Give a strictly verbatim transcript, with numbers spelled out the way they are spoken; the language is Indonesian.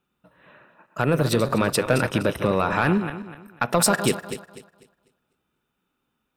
Karena terjebak kemacetan akibat kelelahan atau sakit?